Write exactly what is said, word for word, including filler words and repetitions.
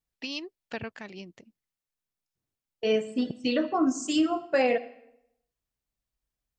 Team perro caliente. Eh, sí, sí los consigo, pero